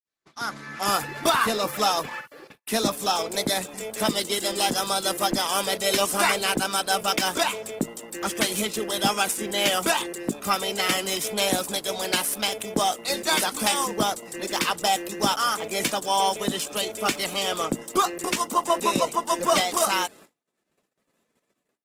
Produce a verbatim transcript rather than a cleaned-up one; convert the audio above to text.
Uh, uh, killer flow, killer flow, nigga. Come and get him like a motherfucker. Armadillo coming out the motherfucker. I straight hit you with a rusty nail. Call me nine inch nails, nigga. When I smack you up, nigga, I crack you up, nigga. I back you up against the wall with a straight fucking hammer. Yeah, the backside.